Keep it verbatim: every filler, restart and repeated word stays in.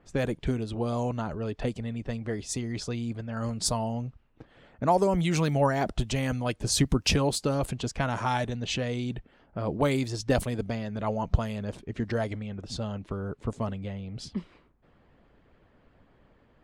aesthetic to it as well, not really taking anything very seriously, even their own song. And although I'm usually more apt to jam like the super chill stuff and just kind of hide in the shade, uh, Waves is definitely the band that I want playing if, if you're dragging me into the sun for, for fun and games.